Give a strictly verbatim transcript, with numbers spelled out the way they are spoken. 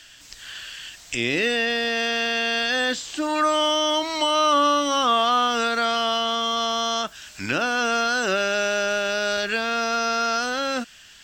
ए सुनो मारा नर